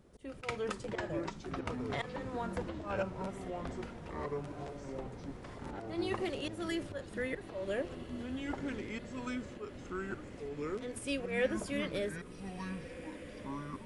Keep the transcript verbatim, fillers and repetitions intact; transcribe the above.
two folders together, and then one's at the bottom also. Then you can easily flip through your folder. Then you can easily flip through your folder and see where the student is.